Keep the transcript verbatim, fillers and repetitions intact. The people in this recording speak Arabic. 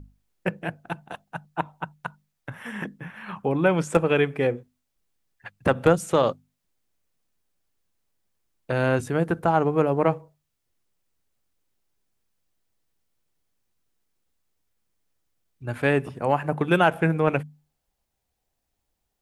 والله مصطفى غريب جامد. طب بس آه سمعت بتاع على باب العمارة؟ نفادي، او احنا كلنا عارفين ان هو نفادي.